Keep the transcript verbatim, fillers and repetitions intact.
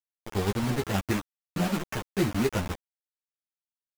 ഗോതമ്പിന്റെ കാറ്റിൽ ഞാനൊരു ചത്ത ഇലിയെ കണ്ടു.